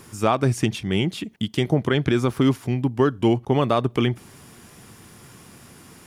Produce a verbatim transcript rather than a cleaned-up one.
privatizada recentemente e quem comprou a empresa foi o fundo Bordeaux, comandado pelo